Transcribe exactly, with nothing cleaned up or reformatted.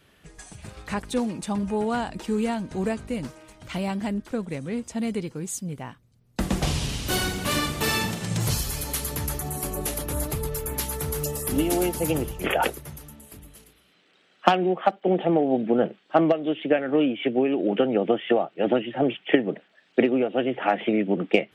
각종 정보와 교양, 오락 등 다양한 프로그램을 전해드리고 있습니다. 미국의 세계뉴스입니다. 한국합동참모본부는 한반도 시간으로 이십오일 오전 여섯 시와 여섯 시 삼십칠 분 그리고 여섯 시 사십이 분께